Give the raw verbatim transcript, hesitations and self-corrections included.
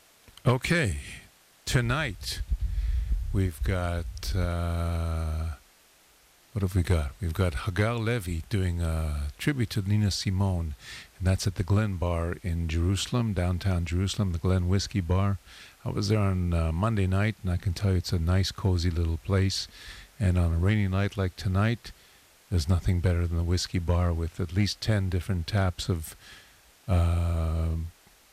Okay, tonight we've got, uh, what have we got? We've got Hagar Levy doing a tribute to Nina Simone, and that's at the Glen Bar in Jerusalem, downtown Jerusalem, the Glen Whiskey Bar. I was there on uh, Monday night, and I can tell you it's a nice, cozy little place. And on a rainy night like tonight, there's nothing better than the Whiskey Bar with at least ten different taps of uh,